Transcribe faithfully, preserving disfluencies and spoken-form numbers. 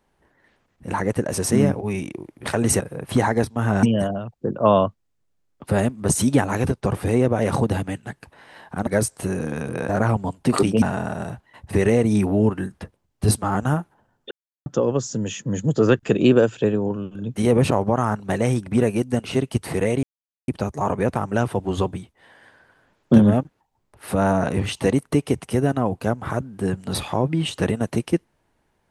الحاجات الاساسيه، امم. ويخلي س- في حاجه اسمها، هي في ال- اه فاهم؟ بس يجي على الحاجات الترفيهيه بقى ياخدها منك. انا جزت آه، سعرها منطقي، كلنا. آه، فيراري وورلد، تسمع عنها؟ اه بس مش مش متذكر ايه بقى فراري وورلد دي. دي يا باشا عباره عن ملاهي كبيره جدا، شركه فيراري بتاعت العربيات عاملاها في ابو ظبي. امم. تمام. فاشتريت تيكت كده انا وكام حد من اصحابي، اشترينا تيكت.